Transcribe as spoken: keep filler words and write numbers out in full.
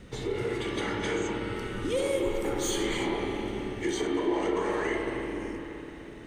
The detective with that seed is in the library.